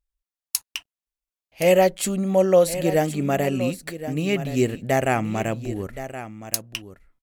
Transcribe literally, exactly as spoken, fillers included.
Hera chuny molos gi rangi maralik nie dier daram marabuor.